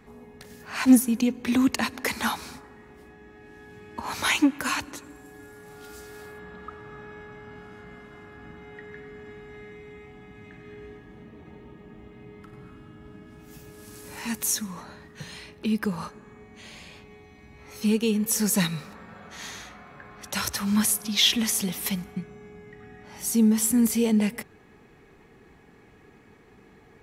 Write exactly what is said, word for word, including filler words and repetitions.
Haben sie dir Blut abgenommen? Oh mein Gott. Hör zu, Hugo. Wir gehen zusammen. Doch du musst die Schlüssel finden. Sie müssen sie in der...